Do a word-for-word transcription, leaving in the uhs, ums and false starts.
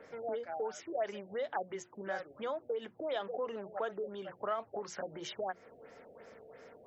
est aussi arrivé à destination, elle paye encore une fois deux mille francs pour sa décharge.